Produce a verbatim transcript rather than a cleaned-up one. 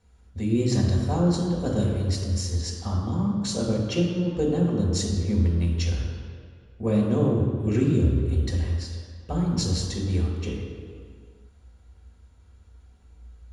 These and a thousand other instances are marks of a general benevolence in human nature, where no real interest binds us to the object.